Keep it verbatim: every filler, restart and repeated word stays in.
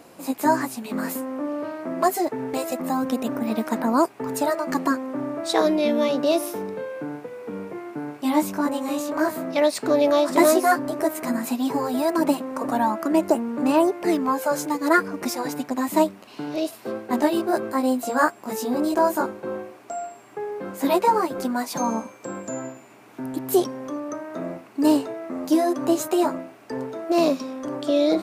説を始めます。まず面接を受けてくれる方はこちらの方、少年 Y です。よろしくお願いします。よろしくお願いします。私がいくつかのセリフを言うので、心を込めて目いっぱい妄想しながら復唱してください。はい。アドリブアレンジはご自由にどうぞ。それでは行きましょう。いち、ねえ、ぎゅーってしてよ。ねえ、ぎゅーっ